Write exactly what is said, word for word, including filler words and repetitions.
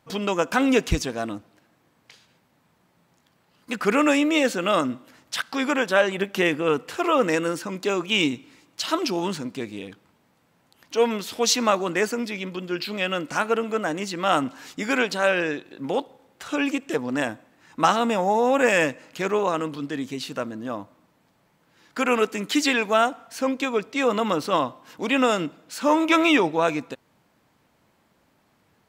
분노가 강력해져가는, 그런 의미에서는 자꾸 이거를 잘 이렇게 그 털어내는 성격이 참 좋은 성격이에요. 좀 소심하고 내성적인 분들 중에는 다 그런 건 아니지만 이거를 잘 못 털기 때문에 마음에 오래 괴로워하는 분들이 계시다면요, 그런 어떤 기질과 성격을 뛰어넘어서 우리는 성경이 요구하기 때문에